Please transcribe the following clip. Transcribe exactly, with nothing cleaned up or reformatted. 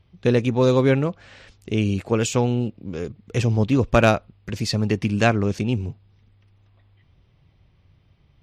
del equipo de gobierno y cuáles son eh, esos motivos para precisamente tildarlo de cinismo.